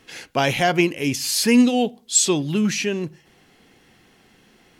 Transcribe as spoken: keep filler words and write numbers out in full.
by having a single solution